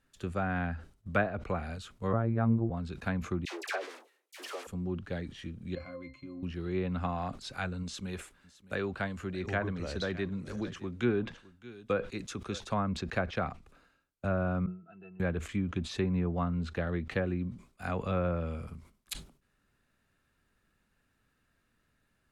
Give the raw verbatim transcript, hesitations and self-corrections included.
of our better players were our younger ones that came through the academy. From Woodgates, you, your Harry Kewells, your Ian Harts, Alan Smith, they all came through the academy, so they didn't, which were good, but it took us time to catch up. Um, and then we had a few good senior ones, Gary Kelly, out, uh,